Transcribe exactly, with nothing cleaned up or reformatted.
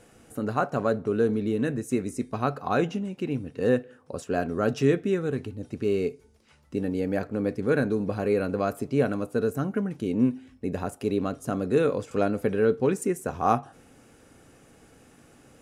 සඳහා තවත් ඩොලර් මිලියන දෙසිය විසිපහක් ආයෝජනය කිරීමට ඕස්ට්‍රේලියානු රජය පියවර ගෙන තිබේ. දින නියමයක් නොමැතිව රැඳුම් බහරේ රඳවා සිටි අනවසර සංක්‍රමණකින් නිදහස් කිරීමත් සමග ඕස්ට්‍රේලියානු ෆෙඩරල් පොලිසිය සහ